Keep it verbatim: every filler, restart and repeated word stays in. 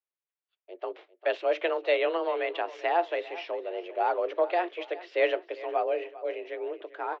Então, pessoas que não teriam normalmente acesso a esse show da Lady Gaga, ou de qualquer artista que seja, porque são valores hoje em dia muito caros,